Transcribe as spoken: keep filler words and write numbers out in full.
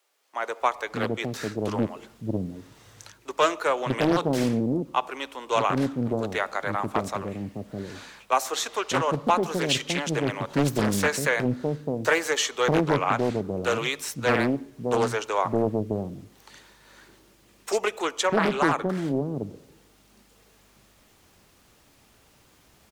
mai departe grăbit, mai departe grăbit drumul. drumul. După încă un După minut, un minut a primit un dolar în cutia care era în fața lui. La sfârșitul celor patruzeci și cinci de minute strânsese treizeci și doi de dolari dăruiți de douăzeci de oameni. Publicul cel mai larg